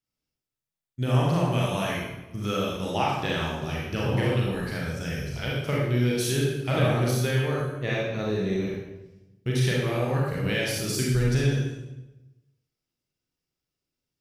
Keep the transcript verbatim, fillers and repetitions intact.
No, I'm talking about, like, the the lockdown, like, "Don't go nowhere" kinda things. I didn't fucking do that shit. I didn't miss a day of work. Yeah, I didn't either. We just kept right on working. We asked the superintendent.